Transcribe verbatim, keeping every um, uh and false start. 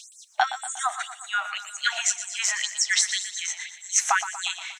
Uh, no, you're, he's, he's interesting, he's, he's fine, he,